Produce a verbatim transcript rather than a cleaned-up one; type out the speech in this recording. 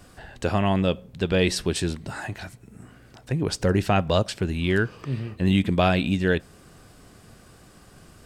to hunt on the, the base, which is, I think, I think it was thirty-five bucks for the year. Mm-hmm. And then you can buy either a